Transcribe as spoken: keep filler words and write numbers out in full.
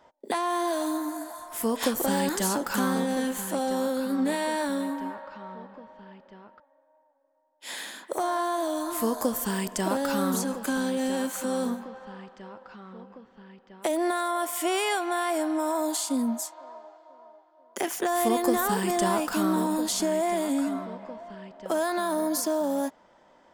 Vocalfy dot com. Vocalfy dot com. So colorful. And now I feel my emotions. They're flooding out me like an ocean. Well, now I'm so